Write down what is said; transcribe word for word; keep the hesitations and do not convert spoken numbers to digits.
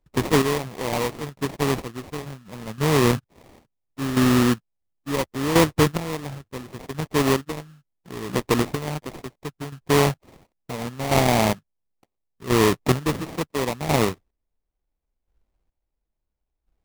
qué sé yo, o a veces incluso de servicios en, en la nube. Y, y aquí el tema de las actualizaciones que vuelven eh, las soluciones hasta cierto punto a una, eh, con un defecto programado.